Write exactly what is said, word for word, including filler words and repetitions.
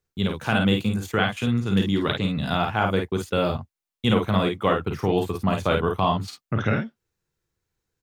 you know, kind of making distractions and maybe wrecking uh, havoc with the, you know, kind of like guard patrols with my cyber comms. Okay.